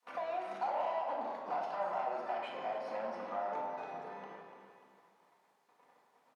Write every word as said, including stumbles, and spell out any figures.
Last time I was actually had sense of my